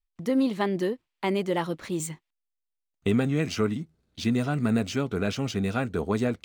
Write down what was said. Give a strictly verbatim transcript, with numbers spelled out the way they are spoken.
deux mille vingt-deux, année de la reprise. Emmanuel Joly, General Manager de l'agent général de Royal